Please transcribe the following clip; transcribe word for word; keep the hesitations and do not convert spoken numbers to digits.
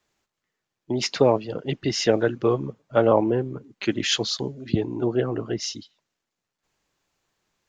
L'histoire vient épaissir l'album alors même que les chansons viennent nourrir le récit.